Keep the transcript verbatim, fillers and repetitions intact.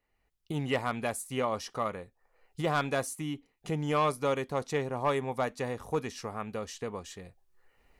این یه همدستی آشکاره، یه همدستی که نیاز داره تا چهره‌های موجه خودش رو هم داشته باشه.